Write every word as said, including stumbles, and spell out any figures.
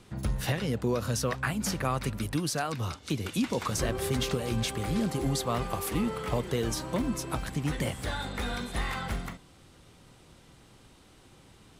Ferien buchen so einzigartig wie du selber. In der iBookers-App findest du eine inspirierende Auswahl an Flügen, Hotels und Aktivitäten.